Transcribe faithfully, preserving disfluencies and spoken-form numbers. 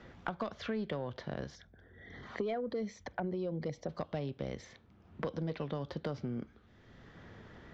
I've got three daughters. The eldest and the youngest have got babies, but the middle daughter doesn't.